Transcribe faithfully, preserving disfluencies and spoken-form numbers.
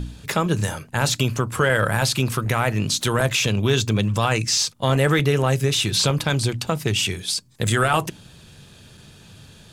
Come to them, asking for prayer, asking for guidance, direction, wisdom, advice on everyday life issues. Sometimes they're tough issues. If you're out there